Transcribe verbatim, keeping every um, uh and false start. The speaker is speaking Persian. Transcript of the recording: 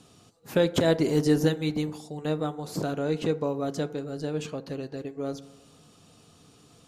فکر کردی اجازه میدیم خونه و مستراحی که با وجب به وجبش خاطره داریم رو از